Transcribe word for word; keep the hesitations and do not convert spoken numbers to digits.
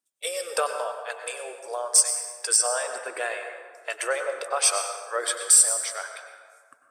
Ian Dunlop and Neil Glancy designed the game, and Raymond Usher wrote its soundtrack.